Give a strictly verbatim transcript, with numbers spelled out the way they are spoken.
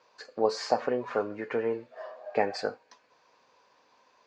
was suffering from uterine cancer.